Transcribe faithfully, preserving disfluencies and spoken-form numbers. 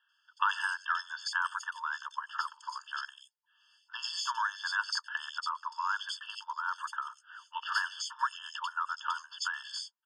I had during this African leg of my travel-thon journey. These stories and escapades about the lives and people of Africa will transport you to another time and space.